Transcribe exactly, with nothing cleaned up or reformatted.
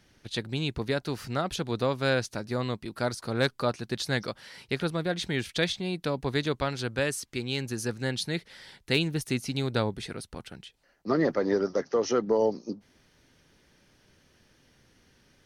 Pociąg gmin powiatów na przebudowę stadionu piłkarsko-lekkoatletycznego. Jak rozmawialiśmy już wcześniej, to powiedział pan, że bez pieniędzy zewnętrznych tej inwestycji nie udałoby się rozpocząć. No nie, panie redaktorze, bo